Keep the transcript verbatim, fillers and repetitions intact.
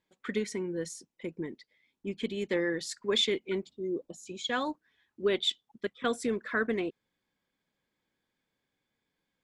producing this pigment. You could either squish it into a seashell, which the calcium carbonate